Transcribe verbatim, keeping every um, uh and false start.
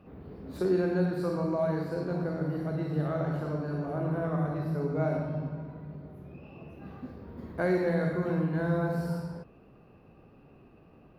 سئل النبي صلى الله عليه وسلم كما في حديث عائشة رضي الله عنها وحديث ثوبان: أين يكون الناس